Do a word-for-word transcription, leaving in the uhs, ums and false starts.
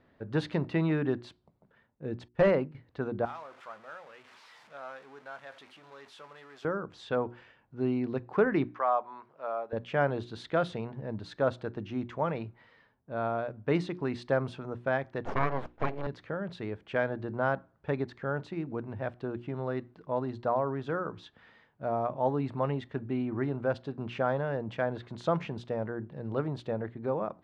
discontinued its its peg to the dollar primarily, uh, it would not have to accumulate so many reserves. So the liquidity problem uh, that China is discussing and discussed at the G twenty uh, basically stems from the fact that China is pegging its currency. If China did not peg its currency, it wouldn't have to accumulate all these dollar reserves. Uh, all these monies could be reinvested in China, and China's consumption standard and living standard could go up.